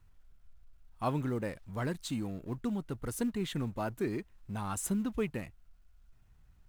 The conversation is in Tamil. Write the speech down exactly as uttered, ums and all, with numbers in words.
அவங்களோட வளர்ச்சியும் ஒட்டுமொத்த பிரசன்டேஷனும் பாத்து நான் அசந்து போயிட்டேன்.